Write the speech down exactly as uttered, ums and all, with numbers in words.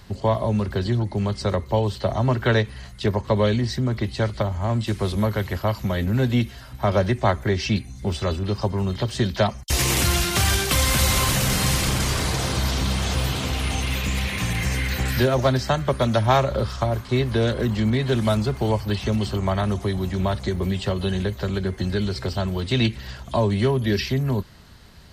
خو او مرکزی حکومت سره پوز ته امر کړي چې په قبایلی سیمه کې چرته هم چې پزماکه کې خاخ ماينونه دي هغه دي پاکړې شي. اوس راځو د خبرونو تفصیل ته. د افغانستان په کندهار ښار کې د جمعې د لمانځه په وخت د شیعه مسلمانانو په یو جماعت کې بمي چاودنې لکتر لګ پنځلس کسان وژلي او یو دیرشین